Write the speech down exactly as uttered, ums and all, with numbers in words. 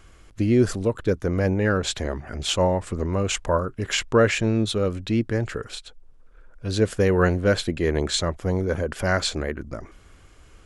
The youth looked at the men nearest him and saw, for the most part, expressions of deep interest, as if they were investigating something that had fascinated them.